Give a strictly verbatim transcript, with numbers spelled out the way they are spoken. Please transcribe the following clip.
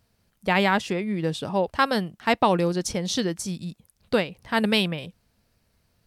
牙牙学语的时候，他们还保留着前世的记忆。对，他的妹妹